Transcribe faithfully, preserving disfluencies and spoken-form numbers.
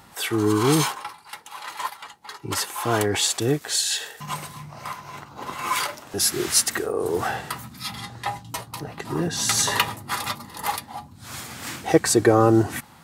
through these fire sticks. This needs to go like this. Hexagon